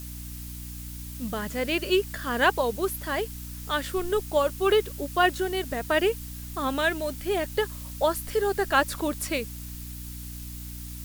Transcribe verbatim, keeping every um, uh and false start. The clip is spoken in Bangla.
বাজারের এই খারাপ অবস্থায় আসন্ন কর্পোরেট উপার্জনের ব্যাপারে আমার মধ্যে একটা অস্থিরতা কাজ করছে।